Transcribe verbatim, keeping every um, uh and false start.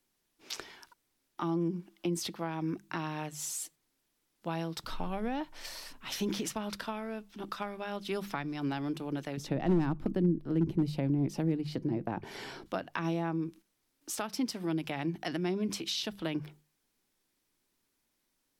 on Instagram as Wild Cara. I think it's Wild Cara, not Cara Wild. You'll find me on there under one of those two. Anyway, I'll put the link in the show notes. I really should know that. But I am starting to run again. At the moment, it's shuffling.